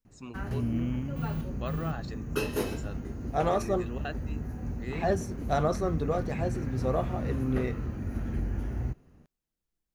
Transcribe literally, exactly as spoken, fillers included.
اسمه كله بره عشان تسافر تصدق. انا لان اصلا دلوقتي ايه. حاسس انا اصلا دلوقتي حاسس بصراحه ان